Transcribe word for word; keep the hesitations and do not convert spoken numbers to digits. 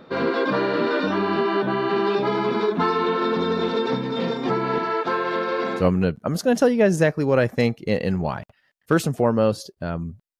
So I'm gonna I'm just gonna tell you guys exactly what I think and, and why. First and foremost, um,